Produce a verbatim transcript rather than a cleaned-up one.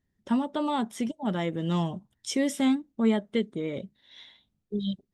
たまたま次のライブの抽選をやってて、で